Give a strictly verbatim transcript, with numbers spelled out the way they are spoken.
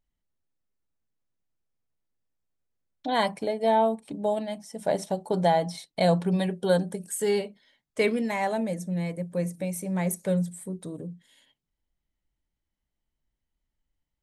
Ah, que legal, que bom, né, que você faz faculdade. É, o primeiro plano tem que ser terminar ela mesmo, né? Depois pense em mais planos pro futuro.